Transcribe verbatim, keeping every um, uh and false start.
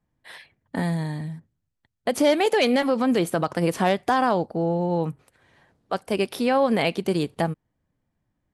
예. 재미도 있는 부분도 있어. 막 되게 잘 따라오고, 막 되게 귀여운 애기들이 있단